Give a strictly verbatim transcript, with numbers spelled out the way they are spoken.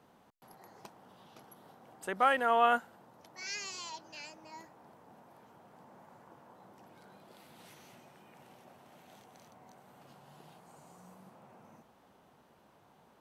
Say bye, Noah. Bye, Nana.